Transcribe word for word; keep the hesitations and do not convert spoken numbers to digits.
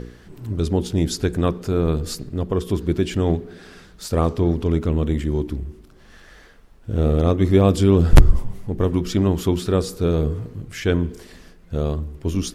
Bezmocný vztek nad naprosto zbytečnou ztrátou tolika mladých životů. Rád bych vyjádřil opravdu přímou soustrast všem pozůstalým